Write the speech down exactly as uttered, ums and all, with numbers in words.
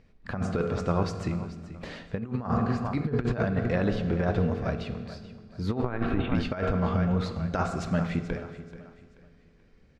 Kannst du etwas daraus ziehen? Wenn du magst, gib mir bitte eine ehrliche Bewertung auf iTunes. So weiß ich, wie ich weitermachen muss, und das ist mein Feedback.